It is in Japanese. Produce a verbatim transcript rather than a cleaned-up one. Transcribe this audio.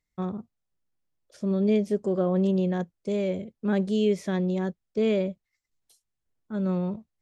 あ、その禰豆子が鬼になって、まあ、義勇さんに会って、あの、